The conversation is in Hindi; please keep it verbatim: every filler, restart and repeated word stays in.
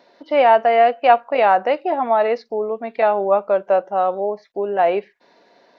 मुझे याद आया कि आपको याद है कि हमारे स्कूलों में क्या हुआ करता था, वो स्कूल लाइफ।